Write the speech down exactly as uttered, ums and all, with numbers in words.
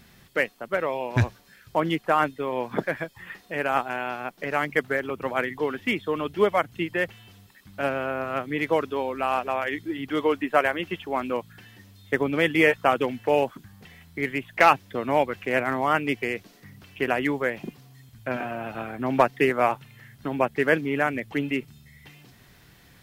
aspetta, però ogni tanto era, era anche bello trovare il gol. Sì, sono due partite, uh, mi ricordo la, la, i, i due gol di Salihamidzic, quando secondo me lì è stato un po' il riscatto, no? Perché erano anni che, che la Juve uh, non batteva non batteva il Milan, e quindi